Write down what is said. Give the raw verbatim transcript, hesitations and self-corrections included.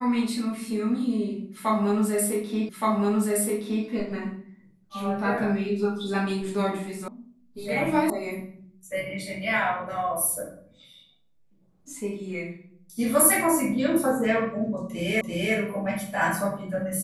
realmente no filme formamos essa equipe, formamos essa equipe, né? Juntar Olha, também os outros amigos do audiovisual. E aí vai ser. seria genial, nossa. Seria. E você conseguiu fazer algum roteiro? Como é que tá a sua vida nesse